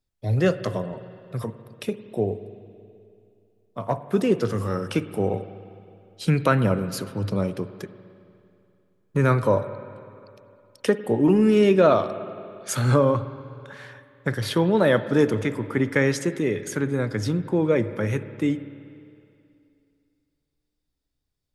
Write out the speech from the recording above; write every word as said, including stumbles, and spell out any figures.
なんでやったかな。なんか結構、あアップデートとかが結構頻繁にあるんですよ、フォートナイトって。で、なんか結構運営が、その、なんかしょうもないアップデートを結構繰り返してて、それでなんか人口がいっぱい減っていっ